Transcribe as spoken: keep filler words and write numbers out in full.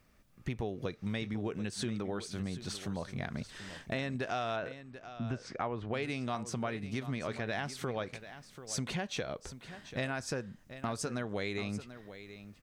people like maybe wouldn't assume the worst of me just from looking at me. And uh, this, I was waiting on somebody to give me, like I'd asked for like some ketchup, and I said, I was sitting there waiting,